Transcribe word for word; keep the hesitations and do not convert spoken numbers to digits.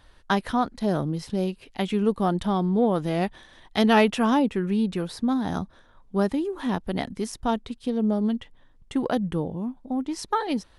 "I can't tell, Miss Lake, as you look on Tom Moore there, and I try to read your smile, whether you happen at this particular moment to adore or despise."